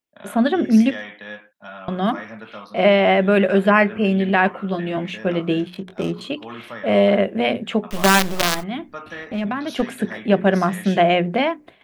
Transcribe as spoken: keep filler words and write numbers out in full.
Sanırım ünlü onu. Eee, böyle özel peynirler kullanıyormuş, böyle değişik değişik, eee, ve çok güzeldi yani. Eee, ben de çok sık yaparım aslında evde.